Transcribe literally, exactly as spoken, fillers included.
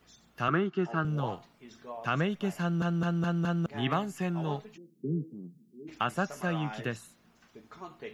ため池さんのため池さんなんなんなんなんにばん線の浅草行きです。